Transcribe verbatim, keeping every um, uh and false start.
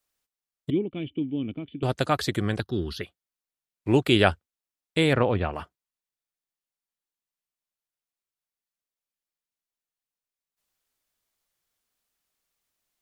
Julkaistu vuonna kaksituhattakaksikymmentäkuusi. Lukija Eero Ojala.